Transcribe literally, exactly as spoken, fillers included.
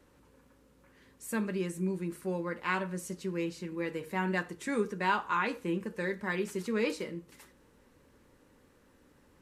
somebody is moving forward out of a situation where they found out the truth about, I think, a third-party situation.